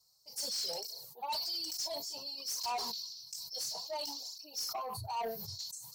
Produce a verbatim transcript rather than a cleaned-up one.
petition, and I do tend to use um, just a plain piece of um,